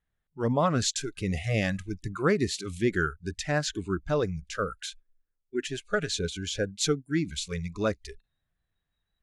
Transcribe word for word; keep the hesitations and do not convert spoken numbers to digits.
Romanus took in hand with the greatest of vigor the task of repelling the Turks, which his predecessors had so grievously neglected.